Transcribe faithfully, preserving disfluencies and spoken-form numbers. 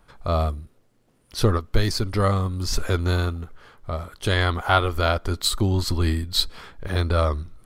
um, sort of bass and drums, and then uh, jam out of that that Schools leads. And um,